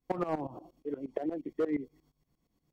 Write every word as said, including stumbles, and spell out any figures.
uno de los integrantes que hoy